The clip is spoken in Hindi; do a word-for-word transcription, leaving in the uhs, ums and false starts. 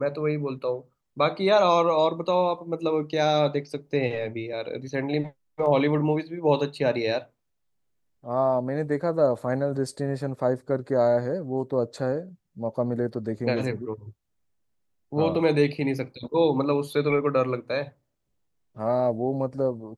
मैं तो वही बोलता हूँ। बाकी यार और और बताओ आप, मतलब क्या देख सकते हैं अभी यार, रिसेंटली में हॉलीवुड मूवीज भी बहुत अच्छी आ रही है यार। हाँ, मैंने देखा था फाइनल डेस्टिनेशन फाइव करके आया है, वो तो अच्छा है। मौका मिले तो देखेंगे अरे जरूर। ब्रो, वो तो हाँ। मैं देख ही नहीं सकता, वो मतलब उससे तो मेरे को डर लगता है। हाँ वो मतलब